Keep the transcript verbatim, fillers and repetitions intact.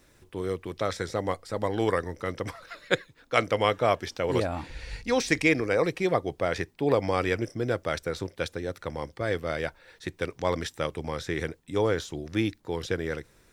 Tuo joutuu taas sen sama, saman luurangon kantamaan, kantamaan kaapista ulos. Jaa. Jussi Kinnunen, oli kiva kun pääsit tulemaan ja nyt minä päästän sinut tästä jatkamaan päivää ja sitten valmistautumaan siihen Joensuun viikkoon sen jälkeen.